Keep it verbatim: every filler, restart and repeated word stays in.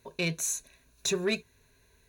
It's to re-